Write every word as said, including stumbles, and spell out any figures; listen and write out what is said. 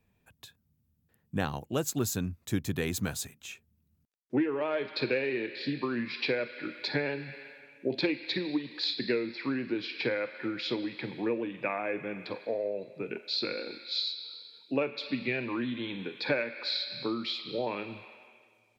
Now, let's listen to today's message. We arrive today at Hebrews chapter ten. We'll take two weeks to go through this chapter so we can really dive into all that it says. Let's begin reading the text, verse one.